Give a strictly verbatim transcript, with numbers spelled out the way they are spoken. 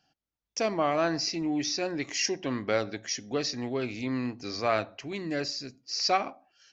D tameɣra n sin wussan deg Cutember deg useggas n wagim n tẓa twinas d sa.